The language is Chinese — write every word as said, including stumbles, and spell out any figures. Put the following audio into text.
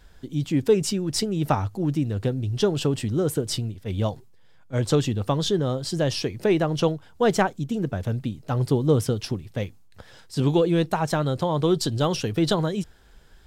依据废弃物清理法固定的跟民众收取垃圾清理费用，而收取的方式呢，是在水费当中外加一定的百分比当作垃圾处理费。只不过因为大家呢通常都是整张水费账单一